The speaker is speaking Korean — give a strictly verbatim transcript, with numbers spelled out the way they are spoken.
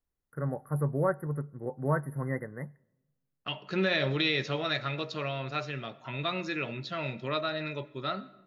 그럼 뭐 가서 뭐 할지부터 뭐, 뭐 할지 정해야겠네. 어, 근데 우리 저번에 간 것처럼 사실 막 관광지를 엄청 돌아다니는 것보단